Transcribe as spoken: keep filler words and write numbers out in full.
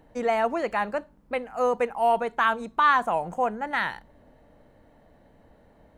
อีแล้วผู้จัดการก็เป็นเออเป็นอไปตามอีป้าสองคนนั่นน่ะ